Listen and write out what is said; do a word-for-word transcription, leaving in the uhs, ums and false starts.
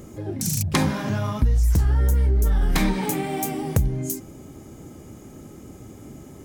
Got all this time in my